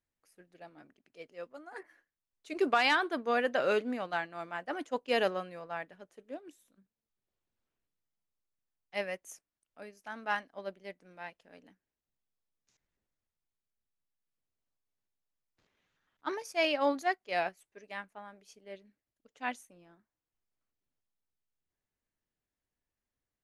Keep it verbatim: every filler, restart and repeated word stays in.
Sürdüremem gibi geliyor bana. Çünkü bayan da bu arada ölmüyorlar normalde ama çok yaralanıyorlardı, hatırlıyor musun? Evet. O yüzden ben olabilirdim belki öyle. Ama şey olacak ya, süpürgen falan bir şeylerin. Uçarsın ya.